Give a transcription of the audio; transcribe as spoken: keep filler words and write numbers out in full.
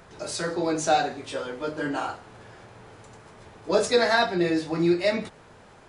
a circle inside of each other, but they're not. What's going to happen is when you import